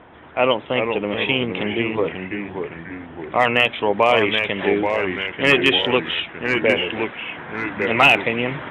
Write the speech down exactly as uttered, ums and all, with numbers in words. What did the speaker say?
I don't think I don't that a machine can do what, can do what our natural bodies our natural can do, bodies and it just looks and it better, just looks in my opinion.